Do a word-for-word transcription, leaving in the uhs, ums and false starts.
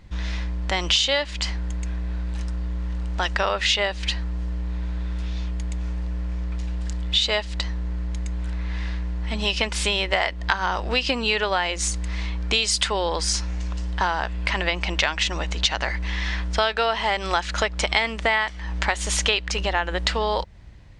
then shift, let go of shift, shift, and you can see that uh, we can utilize these tools uh, kind of in conjunction with each other. So I'll go ahead and left click to end that, press escape to get out of the tool,